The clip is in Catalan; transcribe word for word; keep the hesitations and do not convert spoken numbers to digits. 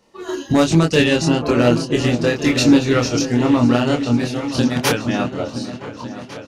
Molts materials naturals i sintètics més grossos que una membrana també són semipermeables.